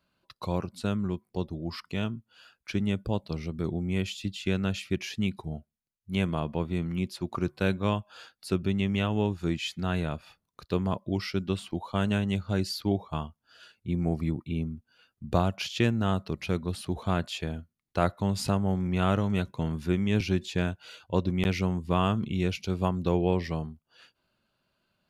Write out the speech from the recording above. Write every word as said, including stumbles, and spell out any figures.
pod korcem lub pod łóżkiem, czy nie po to, żeby umieścić je na świeczniku. Nie ma bowiem nic ukrytego, co by nie miało wyjść na jaw. Kto ma uszy do słuchania, niechaj słucha. I mówił im: baczcie na to, czego słuchacie. Taką samą miarą, jaką wy mierzycie, odmierzą wam i jeszcze wam dołożą.